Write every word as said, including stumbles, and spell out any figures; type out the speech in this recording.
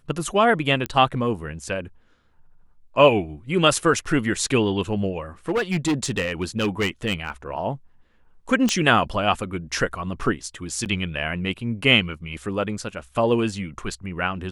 But the squire began to talk him over and said, "Oh, you must first prove your skill a little more, for what you did today was no great thing after all. Couldn't you now play off a good trick on the priest who is sitting in there and making game of me for letting such a fellow as you twist me round his